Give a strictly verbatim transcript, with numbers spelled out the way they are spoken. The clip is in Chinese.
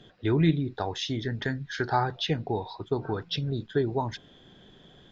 刘丽丽导戏认真，是她见过、合作过精力最旺盛的。